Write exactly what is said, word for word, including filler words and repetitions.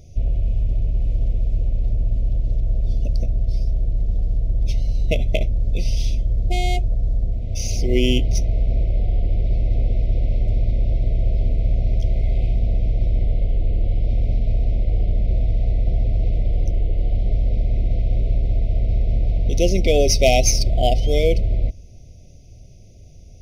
Sweet. It doesn't go as fast off-road,